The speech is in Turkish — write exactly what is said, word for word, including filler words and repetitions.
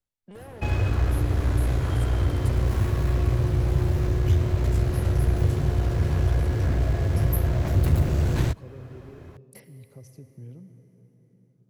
Kastetmiyorum.